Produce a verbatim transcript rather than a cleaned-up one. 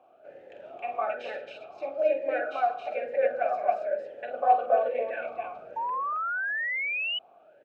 Watch. Simply march against their oppressors, and the world will take down.